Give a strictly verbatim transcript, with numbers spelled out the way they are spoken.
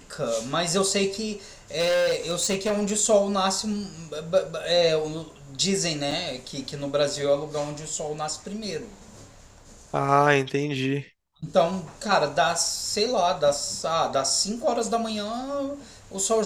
Mas eu sei que é, eu sei que é onde o sol nasce, é, dizem, né, que, que no Brasil é o lugar onde o sol nasce primeiro. Ah, entendi. Então, cara, das, sei lá, das, ah, das cinco horas da manhã o sol